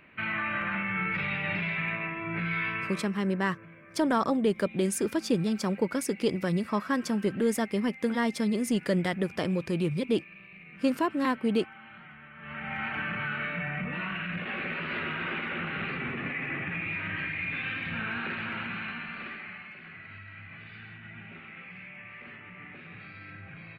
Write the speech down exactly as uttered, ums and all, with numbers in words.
không trăm hai mươi ba. Trong đó ông đề cập đến sự phát triển nhanh chóng của các sự kiện và những khó khăn trong việc đưa ra kế hoạch tương lai cho những gì cần đạt được tại một thời điểm nhất định. Hiến pháp Nga quy định